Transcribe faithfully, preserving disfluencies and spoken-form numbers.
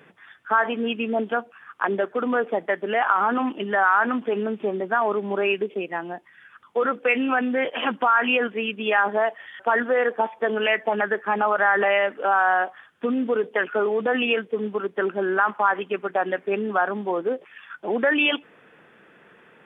காதி நீதிமன்றம் அந்த குடும்ப சட்டத்துல ஆணும் இல்ல ஆணும் பெண்ணும் சேர்ந்துதான் ஒரு முறையீடு செய்யறாங்க. ஒரு பெண் வந்து பாலியல் ரீதியாக பல்வேறு கஷ்டங்களை தனது கணவரால துன்புறுத்தல்கள், உடலியல் துன்புறுத்தல்கள் எல்லாம் பாதிக்கப்பட்ட அந்த பெண் வரும்போது உடலியல்